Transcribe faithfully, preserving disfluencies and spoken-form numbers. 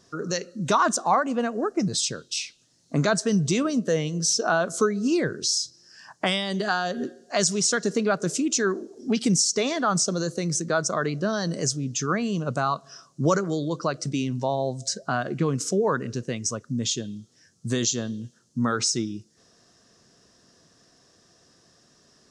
that God's already been at work in this church, and God's been doing things uh, for years. And uh, as we start to think about the future, we can stand on some of the things that God's already done as we dream about what it will look like to be involved uh, going forward into things like mission, vision, mercy.